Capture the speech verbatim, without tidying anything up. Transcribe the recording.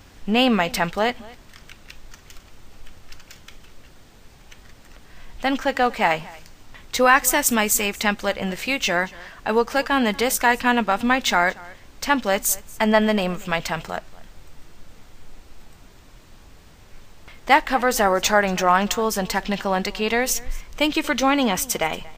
Name my template. Then click OK. To access my saved template in the future, I will click on the disk icon above my chart, Templates, and then the name of my template. That covers our charting drawing tools and technical indicators. Thank you for joining us today.